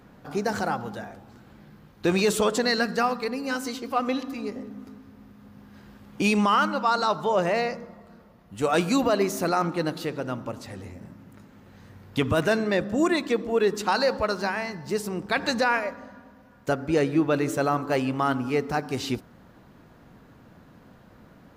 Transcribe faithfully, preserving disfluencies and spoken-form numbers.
अकीदा ख़राब हो जाए। तुम ये सोचने लग जाओ कि नहीं यहाँ से शिफा मिलती है। ईमान वाला वो है जो अय्यूब अलैहिस्सलाम के नक्शे कदम पर चले हैं कि बदन में पूरे के पूरे छाले पड़ जाएं, जिस्म कट जाए, तब भी अय्यूब अलैहिस्सलाम का ईमान ये था कि शिफा